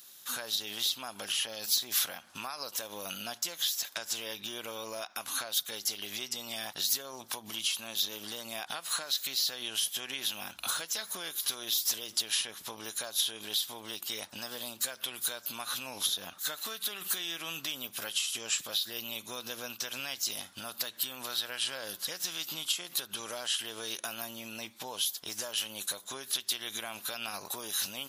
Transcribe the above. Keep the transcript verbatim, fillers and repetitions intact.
В Абхазии весьма большая цифра. Мало того, на текст отреагировало абхазское телевидение, сделал публичное заявление Абхазский союз туризма. Хотя кое-кто из встретивших публикацию в республике наверняка только отмахнулся. Какой только ерунды не прочтешь в последние годы в интернете, но таким возражают. Это ведь не чей-то дурашливый анонимный пост и даже не какой-то телеграм-канал, коих нынче